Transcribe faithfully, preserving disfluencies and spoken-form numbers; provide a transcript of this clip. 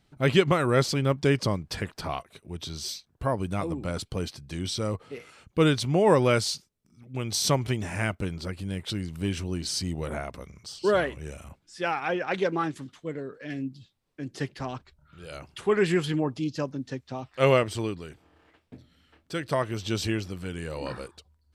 I get my wrestling updates on TikTok, which is probably not Ooh. the best place to do so, but it's more or less when something happens, I can actually visually see what happens. Right. So, yeah. See, I, I get mine from Twitter and, and TikTok. Yeah. Twitter's usually more detailed than TikTok. Oh, absolutely. TikTok is just, here's the video of it.